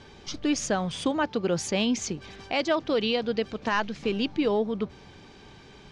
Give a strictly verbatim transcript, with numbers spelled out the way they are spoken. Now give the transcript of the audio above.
A Constituição sul-mato-grossense é de autoria do deputado Felipe Orro do